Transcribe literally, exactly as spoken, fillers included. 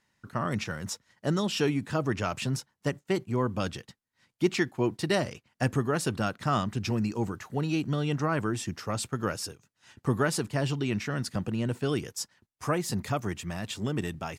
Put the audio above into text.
for car insurance, and they'll show you coverage options that fit your budget. Get your quote today at Progressive dot com to join the over twenty-eight million drivers who trust Progressive. Progressive Casualty Insurance Company and Affiliates. Price and coverage match limited by